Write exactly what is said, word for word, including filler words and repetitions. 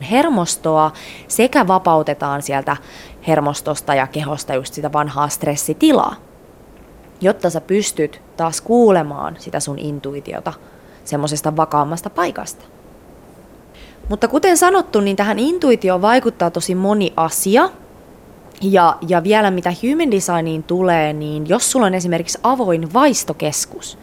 hermostoa sekä vapautetaan sieltä hermostosta ja kehosta just sitä vanhaa stressitilaa, jotta sä pystyt taas kuulemaan sitä sun intuitiota semmoisesta vakaammasta paikasta. Mutta kuten sanottu, niin tähän intuitioon vaikuttaa tosi moni asia. Ja, ja vielä mitä human designiin tulee, niin jos sulla on esimerkiksi avoin vaistokeskus,